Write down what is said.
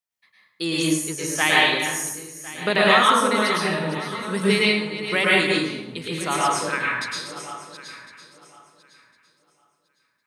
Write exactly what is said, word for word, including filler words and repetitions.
is is a science, but I also wanted to know within bread making if it's also an art.